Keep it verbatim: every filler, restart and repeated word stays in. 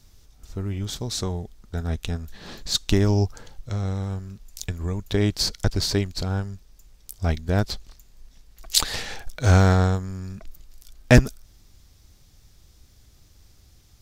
very useful. So then I can scale um, and rotate at the same time, like that. Um, and